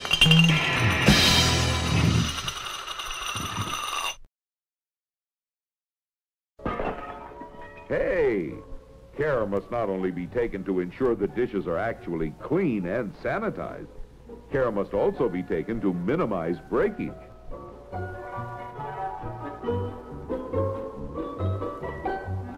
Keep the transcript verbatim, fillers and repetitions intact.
Hey, care must not only be taken to ensure that dishes are actually clean and sanitized, care must also be taken to minimize breakage.